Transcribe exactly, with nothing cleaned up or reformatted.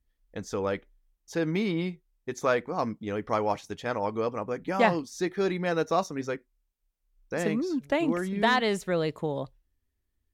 And so like to me, it's like, well, you know, he probably watches the channel. I'll go up and I'll be like, yo, yeah. sick hoodie, man. That's awesome. He's like, thanks. So, mm, thanks. Who are you? That is really cool.